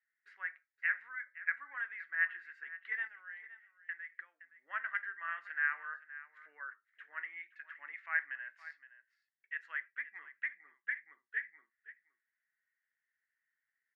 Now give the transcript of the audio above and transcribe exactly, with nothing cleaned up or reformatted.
It's like every every one of these matches is they get in the ring and they go one hundred miles an hour for twenty to twenty-five minutes. It's like big move, big move, big move, big move, big move.